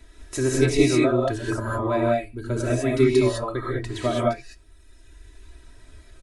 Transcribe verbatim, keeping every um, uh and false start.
'Tis a pity the love doesn't come our way, because every detour quicker it is right.